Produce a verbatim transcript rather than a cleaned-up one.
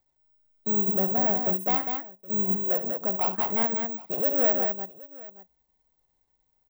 Ừ, Ừ, đúng đúng rồi, rồi, chính chính xác. xác. Ừ, Ừ, đúng, đúng, cũng có khả năng những cái người mà